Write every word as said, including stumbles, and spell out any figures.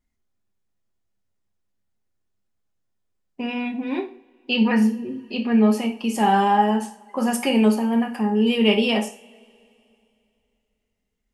Ujú. Y pues, y pues no sé, quizás cosas que no salgan acá en librerías.